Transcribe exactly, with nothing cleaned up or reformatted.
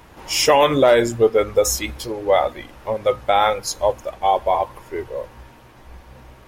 Shorn lies within the Seetal Valley, on the banks of the Aabach River.